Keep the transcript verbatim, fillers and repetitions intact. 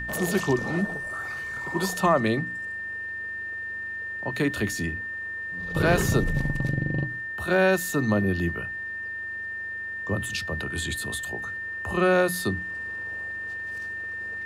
Sekunden. Gutes Timing. Okay, Trixie. Pressen. Pressen, meine Liebe. Ganz entspannter Gesichtsausdruck. Pressen.